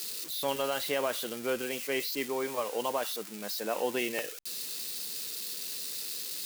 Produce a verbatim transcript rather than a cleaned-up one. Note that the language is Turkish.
sonradan şeye başladım. Wuthering Waves diye bir oyun var. Ona başladım mesela. O da yine